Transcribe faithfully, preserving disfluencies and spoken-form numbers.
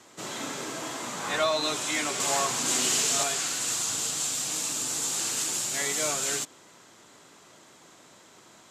it all looks uniform. But there you go. There's